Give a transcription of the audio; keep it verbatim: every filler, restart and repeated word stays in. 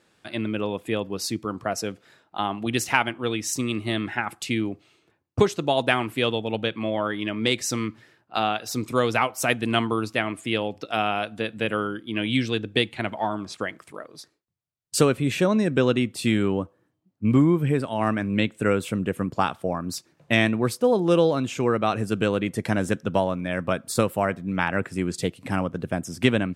in the middle of the field was super impressive. Um, we just haven't really seen him have to push the ball downfield a little bit more, you know, make some uh, some throws outside the numbers downfield uh, that, that are, you know, usually the big kind of arm strength throws. So if he's shown the ability to move his arm and make throws from different platforms, and we're still a little unsure about his ability to kind of zip the ball in there, but so far it didn't matter because he was taking kind of what the defense has given him.